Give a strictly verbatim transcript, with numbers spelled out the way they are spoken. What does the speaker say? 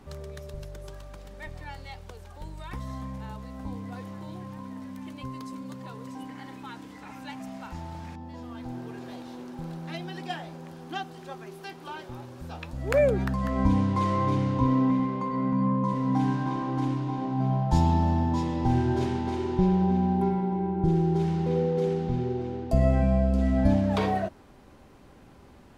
Restaurant that was Bulrush, uh, we call Roadpool, connected to Muka, which is the inner pipe, which is our flex plug. Inline coordination. Aim in the game, not to drop a stick like so. Woo!